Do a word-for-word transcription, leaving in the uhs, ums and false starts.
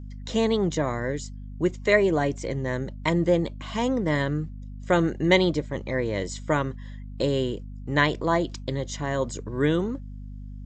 canning jars with fairy lights in them and then hang them from many different areas, from a night light in a child's room